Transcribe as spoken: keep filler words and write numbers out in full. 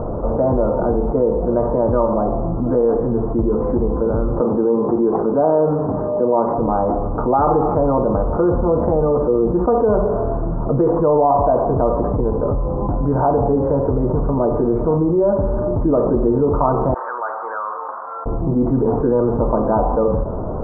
And uh, as a kid, the next thing I know, I'm like there in the studio shooting for them. So I'm doing videos for them. They launched my collaborative channel, then my personal channel. So it was just like a, a big snowball effect since I was sixteen or so. We've had a big transformation from like traditional media to like the digital content and like, you know, YouTube, Instagram, and stuff like that. So